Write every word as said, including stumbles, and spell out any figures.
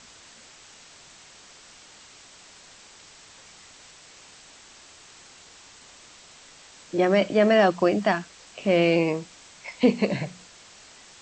Ya me, ya me he dado cuenta que